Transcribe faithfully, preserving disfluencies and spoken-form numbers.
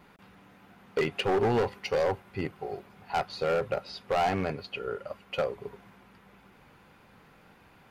A total of twelve people have served as Prime Minister of Togo.